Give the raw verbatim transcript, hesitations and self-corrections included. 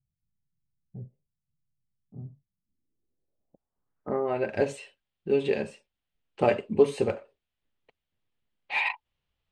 اه لا، اسيا. جورجيا اسيا. طيب بص بقى،